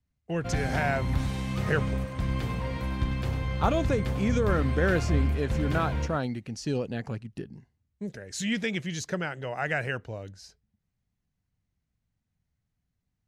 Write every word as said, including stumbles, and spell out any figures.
or to have airport? I don't think either are embarrassing if you're not trying to conceal it and act like you didn't. Okay, so you think if you just come out and go, I got hair plugs.